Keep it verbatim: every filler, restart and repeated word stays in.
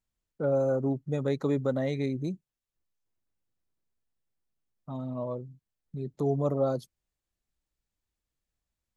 अ, रूप में भाई कभी बनाई गई थी। हाँ, और ये तोमर राज।